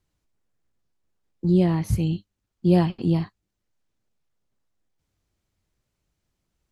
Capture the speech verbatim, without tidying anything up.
Iya sih. Iya, iya.